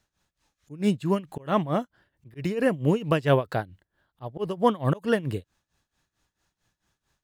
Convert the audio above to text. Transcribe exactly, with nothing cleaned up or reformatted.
ᱩᱱᱤ ᱡᱩᱣᱟᱹᱱ ᱠᱚᱲᱟ ᱢᱟ ᱜᱟᱹᱰᱭᱟᱹ ᱨᱮ ᱢᱩᱸᱭ ᱵᱟᱡᱟᱣ ᱟᱠᱟᱱ ᱾ ᱟᱵᱚ ᱫᱚᱵᱚᱱ ᱚᱰᱚᱠ ᱞᱮᱱ ᱜᱮ ᱾